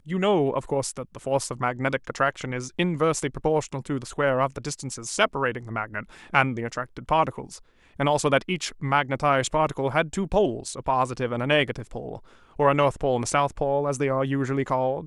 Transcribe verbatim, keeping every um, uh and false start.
You know, of course, that the force of magnetic attraction is inversely proportional to the square of the distances separating the magnet and the attracted particles, and also that each magnetized particle had two poles, a positive and a negative pole, or a north pole and a south pole, as they are usually called.